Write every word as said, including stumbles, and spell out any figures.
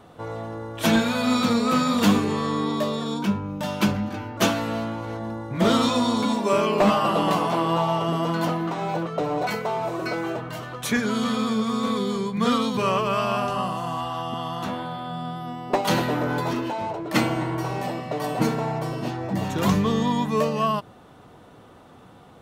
To move on, to move along.